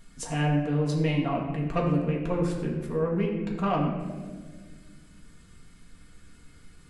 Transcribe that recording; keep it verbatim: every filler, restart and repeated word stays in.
handbills may not be publicly posted for a week to come.